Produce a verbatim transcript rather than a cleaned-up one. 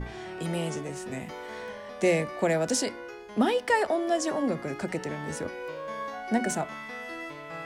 イメージですね。でこれ私毎回同じ音楽かけてるんですよ。なんかさ